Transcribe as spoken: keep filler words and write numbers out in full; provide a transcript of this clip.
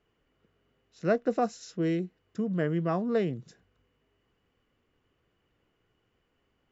Select the fastest way to Marymount Lane.